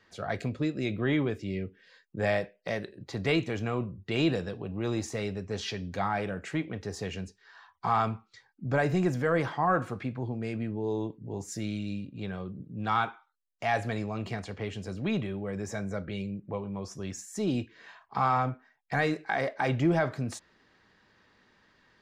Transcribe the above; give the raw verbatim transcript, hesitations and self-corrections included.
So I completely agree with you that at, to date, there's no data that would really say that this should guide our treatment decisions. Um, but I think it's very hard for people who maybe will will see, you know, not as many lung cancer patients as we do, where this ends up being what we mostly see. Um, and I, I, I do have concerns